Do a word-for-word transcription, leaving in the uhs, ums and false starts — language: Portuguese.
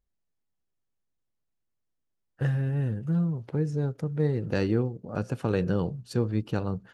É, não, pois é, eu também. Daí eu até falei, não, se eu vi que ela